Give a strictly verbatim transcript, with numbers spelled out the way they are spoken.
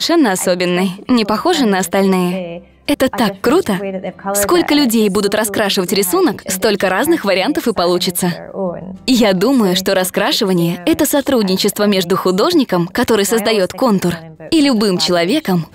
совершенно особенный, не похожий на остальные. Это так круто! Сколько людей будут раскрашивать рисунок, столько разных вариантов и получится. Я думаю, что раскрашивание — это сотрудничество между художником, который создает контур, и любым человеком,